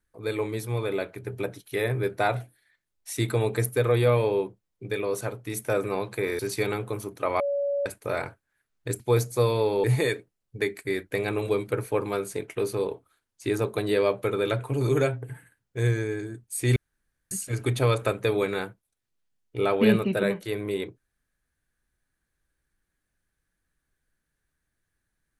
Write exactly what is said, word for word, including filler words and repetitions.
de lo mismo de la que te platiqué, de Tar. Sí, como que este rollo de los artistas, ¿no? Que obsesionan con su trabajo hasta es puesto de, de que tengan un buen performance, incluso si eso conlleva perder la cordura. Eh, sí, se escucha bastante buena. La voy a Sí, sí, anotar sí. aquí en mi